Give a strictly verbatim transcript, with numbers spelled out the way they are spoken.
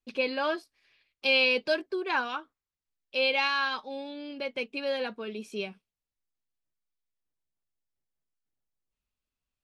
que los eh, torturaba era un detective de la policía.